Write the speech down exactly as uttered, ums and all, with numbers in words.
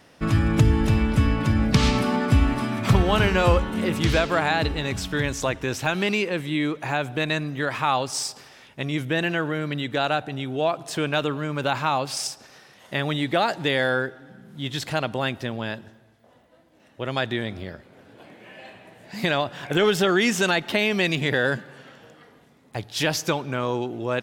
I want to know if you've ever had an experience like this. How many of you have been in your house and you've been in a room and you got up and you walked to another room of the house, and when you got there, you just kind of blanked and went, what am I doing here? You know, there was a reason I came in here. I just don't know what